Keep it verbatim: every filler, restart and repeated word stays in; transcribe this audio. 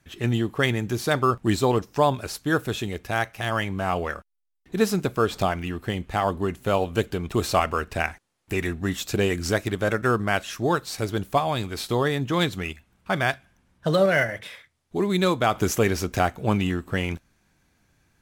in the Ukraine in December resulted from a spearphishing attack carrying malware. It isn't the first time the Ukraine power grid fell victim to a cyber attack. Data Breach Today executive editor Matt Schwartz has been following this story and joins me. Hi, Matt. Hello, Eric. What do we know about this latest attack on the Ukraine?